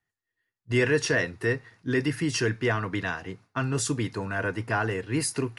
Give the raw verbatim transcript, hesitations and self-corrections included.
Di recente, l'edificio e il piano binari hanno subito una radicale ristruttura.